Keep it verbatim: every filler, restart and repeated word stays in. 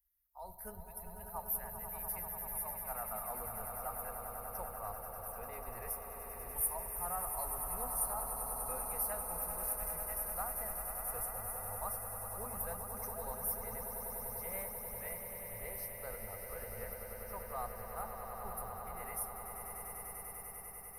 Halkın bütününü kapsayanları için ulusal kararlar alındığını zaten çok rahatlıkla söyleyebiliriz. Ulusal karar alınıyorsa bölgesel kurtuluş düşüncesi zaten söz konusu olmaz. O yüzden uç olanı silelim. C ve D şıklarından böylece çok rahatlıkla kurtulabiliriz.